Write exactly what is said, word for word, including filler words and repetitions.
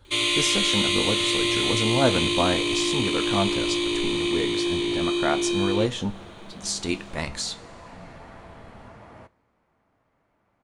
This session of the legislature was enlivened by a singular contest between the Whigs and the Democrats in relation to the state banks.